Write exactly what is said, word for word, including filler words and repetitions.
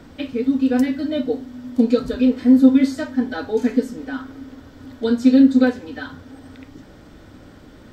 계도 기간을 끝내고 본격적인 단속을 시작한다고 밝혔습니다. 원칙은 두 가지입니다.